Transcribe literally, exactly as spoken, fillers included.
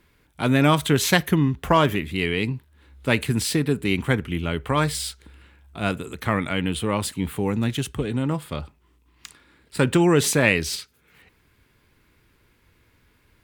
And then after a second private viewing, they considered the incredibly low price uh, that the current owners were asking for, and they just put in an offer. So Dora says,